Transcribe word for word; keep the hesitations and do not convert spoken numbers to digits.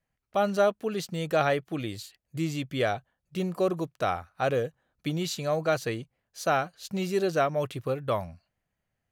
पान्जाब पुलिसनि गाहाय पुलिस डिजिपिआ दिनकर गुप्ता आरो बिनि सिङाव गासै सा स्निजि रोजा मावथिफोर दं।